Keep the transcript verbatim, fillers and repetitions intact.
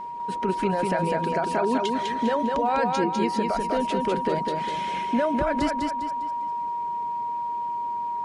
para o financiamento da saúde, não pode, isso é bastante importante, não pode